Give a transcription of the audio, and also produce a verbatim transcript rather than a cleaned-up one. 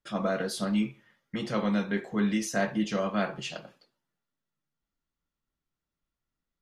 خبررسانی میتواند به کلی سرگیجه‌آور بشود.